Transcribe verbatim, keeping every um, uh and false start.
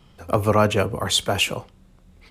of Rajab are special.